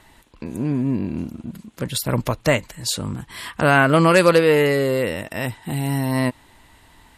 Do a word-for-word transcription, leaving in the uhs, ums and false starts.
Mm, voglio stare un po' attenta, insomma. Allora, l'onorevole eh, eh,